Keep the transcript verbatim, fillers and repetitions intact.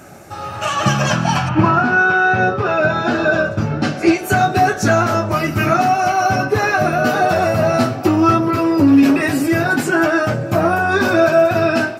Mamă, fița mea cea mai dragă, tu îmi luminezi viața.